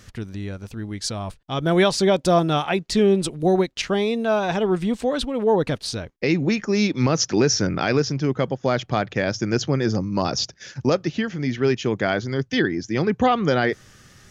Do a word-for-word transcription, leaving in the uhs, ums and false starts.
after the uh, the three weeks off. Uh, man, we also got on uh, iTunes, Warwick Train uh, had a review for us. What did Warwick have to say? A weekly must listen. I listened to a couple Flash podcasts, and this one is a must. Love to hear from these really chill guys and their theories. The only problem that I